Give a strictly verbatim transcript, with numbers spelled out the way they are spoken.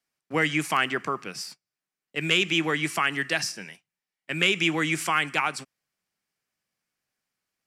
where you find your purpose. It may be where you find your destiny. It may be where you find God's